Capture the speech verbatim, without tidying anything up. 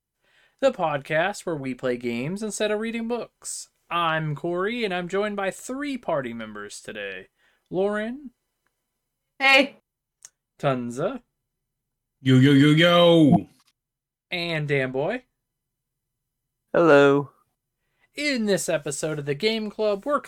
the podcast where we play games instead of reading books. I'm Corey, and I'm joined by three party members today. Lauren. Hey. Tunza. Yo, yo, yo, yo. And Dan Boy. Hello. In this episode of the Game Club, we're